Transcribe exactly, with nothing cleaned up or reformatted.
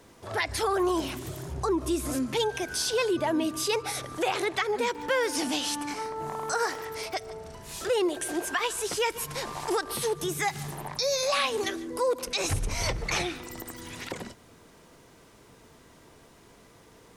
Batoni. Und dieses pinke Cheerleader-Mädchen wäre dann der Bösewicht. Oh, wenigstens weiß ich jetzt, wozu diese Leine gut ist.